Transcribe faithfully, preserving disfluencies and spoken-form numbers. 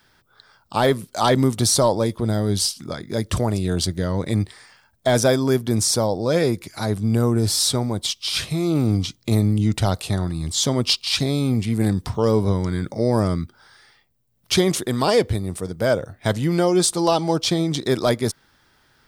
I've I moved to Salt Lake when I was like like twenty years ago, and as I lived in Salt Lake, I've noticed so much change in Utah County and so much change even in Provo and in Orem. Change, in my opinion, for the better. Have you noticed a lot more change? It like is